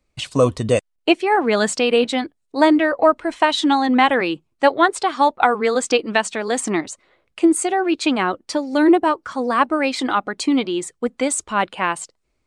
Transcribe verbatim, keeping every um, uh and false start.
flow today. If you're a real estate agent, lender, or professional in Metairie that wants to help our real estate investor listeners, consider reaching out to learn about collaboration opportunities with this podcast.